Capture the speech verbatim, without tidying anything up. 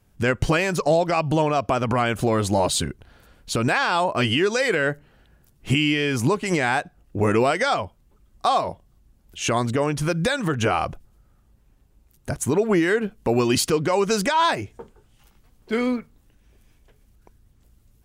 Their plans all got blown up by the Brian Flores lawsuit. So now, a year later, he is looking at, where do I go? Oh, Sean's going to the Denver job. That's a little weird, but will he still go with his guy? Dude.